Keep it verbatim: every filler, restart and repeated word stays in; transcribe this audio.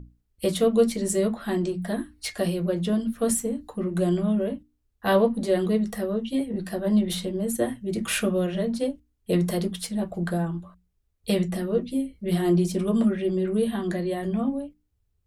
ekyogokiriza y'okuhandiika kikaheebwa John Fosse ku rugano rwe ahabw'okugira ngu ebitabo bye bikaba nibishemeza birikushoborera gye ebitari kukira kugambwa. Ebitabo bye bihandiikirwe mu rurimi rw'ihanga rya Norway